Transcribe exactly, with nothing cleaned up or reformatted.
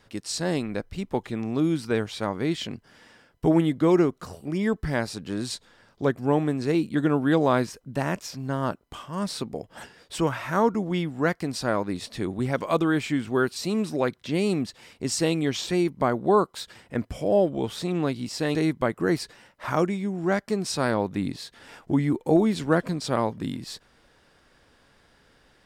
It's saying that people can lose their salvation. But when you go to clear passages like Romans eight, you're going to realize that's not possible. So how do we reconcile these two? We have other issues where it seems like James is saying you're saved by works, and Paul will seem like he's saying saved by grace. How do you reconcile these? Will you always reconcile these?